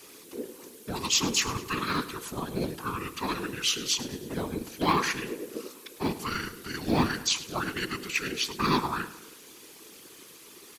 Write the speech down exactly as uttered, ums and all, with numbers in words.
One since sort of been active for a long period of time, and you see some warm flashing of the, the lights where you needed to change the battery.